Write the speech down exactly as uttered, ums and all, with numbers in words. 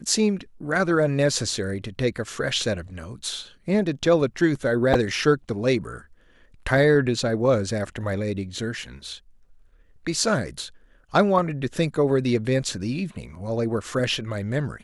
It seemed rather unnecessary to take a fresh set of notes, and to tell the truth I rather shirked the labor, tired as I was after my late exertions. Besides, I wanted to think over the events of the evening while they were fresh in my memory.